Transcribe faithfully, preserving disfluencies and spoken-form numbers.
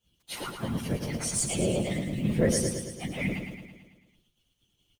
One for Texas A and M University, America.